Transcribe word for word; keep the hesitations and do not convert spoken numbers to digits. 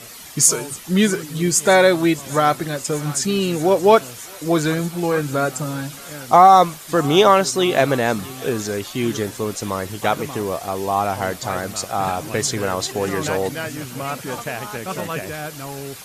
You so, music. You started with rapping at seventeen. What what was your influence that time? Um, for me, honestly, Eminem is a huge influence of mine. He got me through a, a lot of hard times. Uh, basically, when I was four years old. Nothing like that. No.